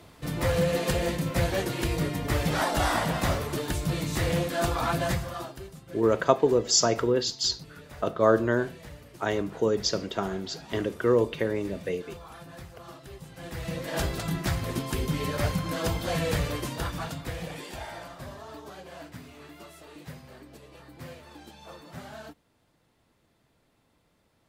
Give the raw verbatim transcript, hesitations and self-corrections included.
We're a couple of cyclists, a gardener I employed sometimes, and a girl carrying a baby.